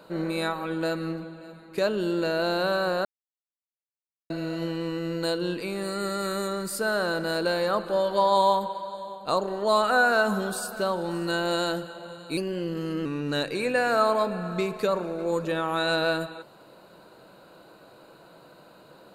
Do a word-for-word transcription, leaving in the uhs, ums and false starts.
يعلم كلا إن الإنسان ليطغى أن رآه استغنى إن إلى ربك الرجعى